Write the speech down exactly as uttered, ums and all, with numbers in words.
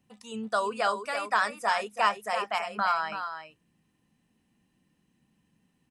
見到有雞蛋仔格仔餅賣